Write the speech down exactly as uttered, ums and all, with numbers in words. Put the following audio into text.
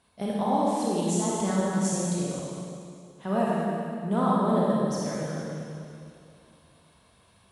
and all three sat down at the same table. However, not one of them was very hungry.